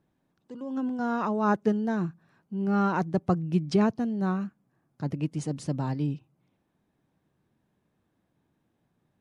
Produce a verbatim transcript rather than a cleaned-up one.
Tulungam nga awaten na, nga adda paggidyatan na, kadagiti sabsabali.